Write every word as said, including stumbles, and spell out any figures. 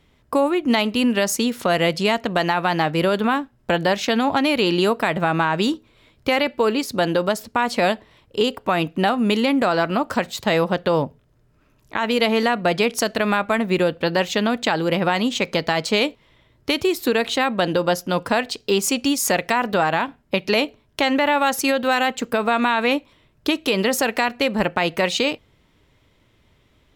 Covid nineteen રસી ફરજિયાત બનાવવાના વિરોધમાં પ્રદર્શનો અને રેલીઓ કાઢવામાં આવી ત્યારે પોલીસ બંદોબસ્ત પાછળ એક પોઈન્ટ નવ મિલિયન ડોલરનો ખર્ચ થયો હતો. આવી રહેલા બજેટ સત્રમાં પણ વિરોધ પ્રદર્શનો ચાલુ રહેવાની શક્યતા છે. તેથી સુરક્ષા બંદોબસ્તનો ખર્ચ એસીટી સરકાર દ્વારા એટલે કેનબેરાવાસીઓ દ્વારા ચૂકવવામાં આવે કે કેન્દ્ર સરકાર તે ભરપાઈ કરશે